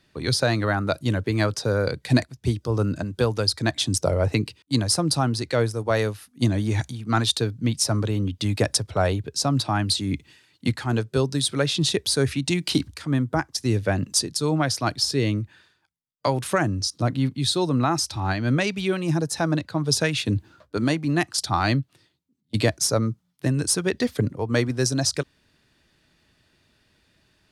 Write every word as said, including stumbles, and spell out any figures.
What you're saying around that, you know, being able to connect with people and, and build those connections, though, I think, you know, sometimes it goes the way of, you know, you you manage to meet somebody and you do get to play, but sometimes you you kind of build these relationships. So if you do keep coming back to the events, it's almost like seeing old friends. Like you, you saw them last time and maybe you only had a ten minute conversation, but maybe next time you get something that's a bit different, or maybe there's an escalation.